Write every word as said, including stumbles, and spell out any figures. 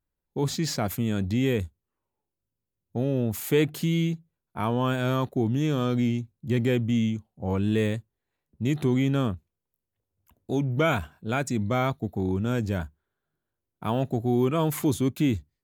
ó sì ṣàfihàn díẹ̀. Òun ò fẹ́ kí àwọn ẹranko mìíràn rí gẹ́gẹ́ bí ọ̀lẹ. Nítorí náà, ó gbà láti bá kòkòrò náà jà. Àwọn kòkòrò náà ń fò sókè